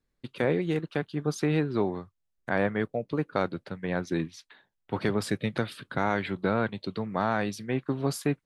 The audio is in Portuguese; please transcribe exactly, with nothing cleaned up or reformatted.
e quer e ele quer que você resolva. Aí é meio complicado também às vezes, porque você tenta ficar ajudando e tudo mais, e meio que você